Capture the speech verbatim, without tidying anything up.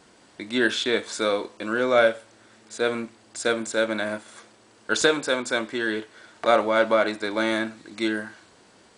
the gear shift. So in real life, seven seventy-seven F or seven seventy-seven period, a lot of wide bodies, they land the gear